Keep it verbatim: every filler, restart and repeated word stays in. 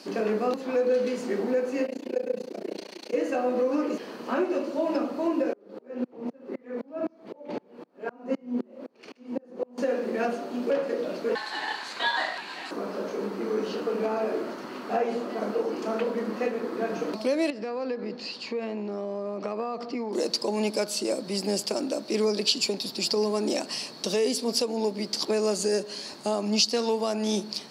საგარეუბნო ცვლილებების, რეგულაციების ცვლილებების. ეს ამბროლოდ ამიტომ ხონა ხონდა კონცენტრირებულად რამდენიმე ბიზნეს კონცერნი რაც იკვეთება თქვენ. პრემიერის დავალებით ჩვენ გავააქტიურებთ კომუნიკაცია ბიზნესთან და პირველ რიგში ჩვენთვის მნიშვნელოვანია დღეის მოცემულობით ყველაზე მნიშვნელოვანი